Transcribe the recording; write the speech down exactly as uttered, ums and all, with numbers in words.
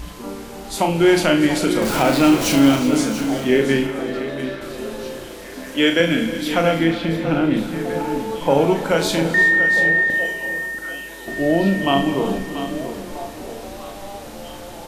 성도의 삶에 있어서 가장 중요한 것은 예배입니다. 예배는 살아계신 하나님, 거룩하신 온 마음으로